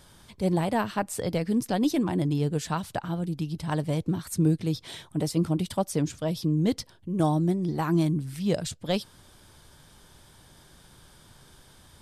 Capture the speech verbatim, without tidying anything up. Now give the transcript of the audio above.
Denn leider hat es der Künstler nicht in meine Nähe geschafft, aber die digitale Welt macht's möglich. Und deswegen konnte ich trotzdem sprechen mit Norman Langen. Wir sprechen